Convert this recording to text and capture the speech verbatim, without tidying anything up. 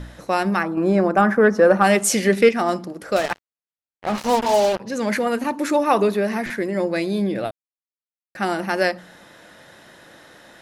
喜欢马莹莹，我当初是觉得她那气质非常的独特呀。然后就怎么说呢？她不说话，我都觉得她属于那种文艺女了。看了她在